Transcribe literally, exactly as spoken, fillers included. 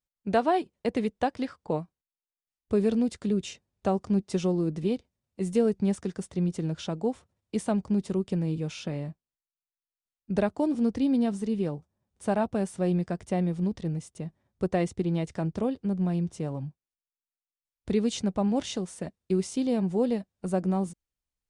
Давай, это ведь так легко. Повернуть ключ, толкнуть тяжелую дверь, сделать несколько стремительных шагов и сомкнуть руки на ее шее. Дракон внутри меня взревел, царапая своими когтями внутренности, пытаясь перенять контроль над моим телом. Привычно поморщился и усилием воли загнал